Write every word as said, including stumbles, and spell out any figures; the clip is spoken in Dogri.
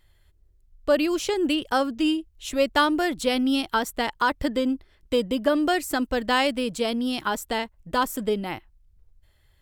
पर्युशण दी अवधि श्वेतांबर जैनियें आस्तै अट्ठ दिन ते दिगंबर संप्रदाय दे जैनियें आस्तै दस दिन ऐ।